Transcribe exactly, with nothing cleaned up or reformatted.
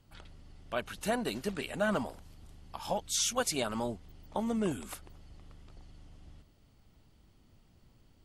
By pretending to be an animal. A hot, sweaty animal on the move.